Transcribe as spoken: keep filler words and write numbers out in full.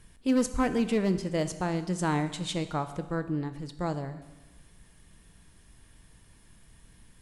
He was partly driven to this by a desire to shake off the burden of his brother.